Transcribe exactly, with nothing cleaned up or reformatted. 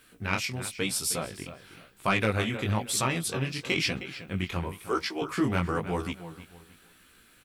National Space Society. Find out how you can help science and education and become a virtual crew member aboard the